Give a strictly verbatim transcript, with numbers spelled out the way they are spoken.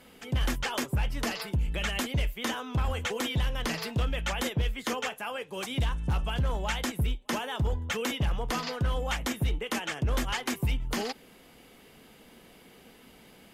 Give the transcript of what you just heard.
ina style zati zati gana nine filam bawe kulilanga ndati ndombe kwale bevi shoba tawe gorida apano wadizi wala bok turida mo pamono wadizi ndekana no hadisi